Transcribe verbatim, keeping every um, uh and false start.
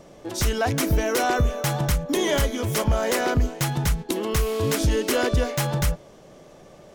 She like the Ferrari. Me and you from Miami. Mm, she judge.